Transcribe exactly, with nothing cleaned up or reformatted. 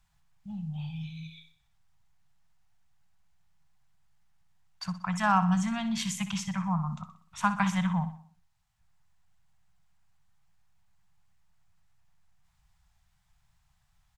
いいね。そっか、じゃあ、真面目に出席してる方なんだ。参加してる方。